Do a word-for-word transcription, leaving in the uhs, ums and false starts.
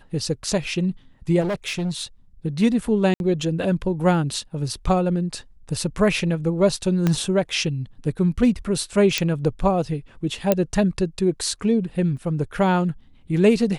his succession, the elections, the dutiful language and ample grants of his parliament, the suppression of the Western insurrection, the complete prostration of the party which had attempted to exclude him from the crown, elated